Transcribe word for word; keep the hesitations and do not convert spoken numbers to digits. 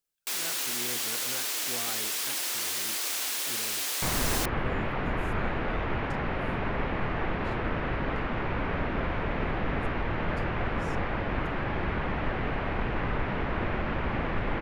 It absolutely is, and that's why actually, you know,